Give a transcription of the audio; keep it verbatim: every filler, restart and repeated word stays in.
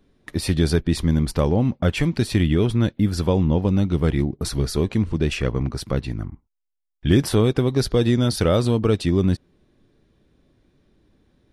Сидя за письменным столом, о чем-то серьезно и взволнованно говорил с высоким худощавым господином. Лицо этого господина сразу обратило на